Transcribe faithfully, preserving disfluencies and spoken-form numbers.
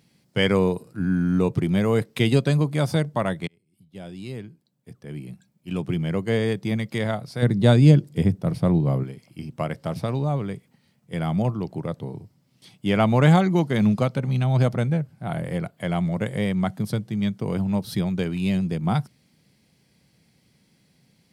Pero lo primero es qué yo tengo que hacer para que Yadiel esté bien. Y lo primero que tiene que hacer Yadiel es estar saludable. Y para estar saludable, el amor lo cura todo. Y el amor es algo que nunca terminamos de aprender. El, el amor es más que un sentimiento, es una opción de bien, de más.